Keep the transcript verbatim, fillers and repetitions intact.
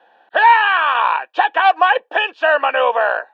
Yeah! Check out my pincer maneuver!